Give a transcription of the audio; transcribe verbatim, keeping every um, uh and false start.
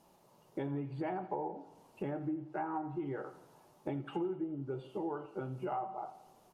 An example can be found here, including the source in Java.